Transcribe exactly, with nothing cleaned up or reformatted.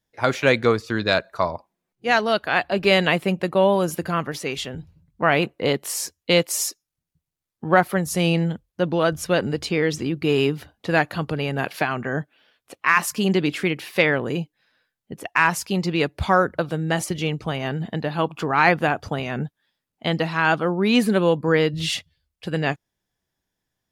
How should I go through that call? Yeah, look, I, again, I think the goal is the conversation, right? It's it's referencing the blood, sweat, and the tears that you gave to that company and that founder. It's asking to be treated fairly. It's asking to be a part of the messaging plan and to help drive that plan and to have a reasonable bridge to the next.